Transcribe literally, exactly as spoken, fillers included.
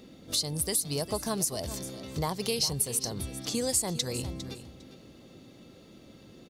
Options this vehicle comes with: navigation system, keyless entry,